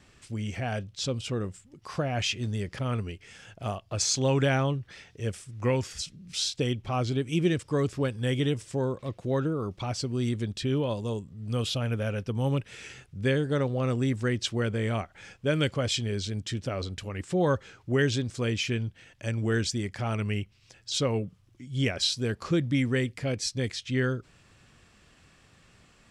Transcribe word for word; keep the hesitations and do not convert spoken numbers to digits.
we had some sort of crash in the economy, uh, a slowdown, if growth stayed positive, even if growth went negative for a quarter or possibly even two, although no sign of that at the moment, they're going to want to leave rates where they are. Then the question is, in two thousand twenty-four, where's inflation and where's the economy? So, yes, there could be rate cuts next year.